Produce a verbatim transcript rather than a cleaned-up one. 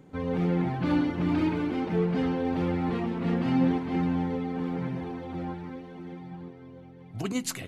Vodnické